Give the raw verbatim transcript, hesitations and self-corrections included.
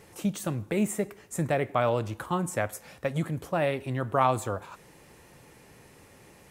teach some basic synthetic biology concepts that you can play in your browser.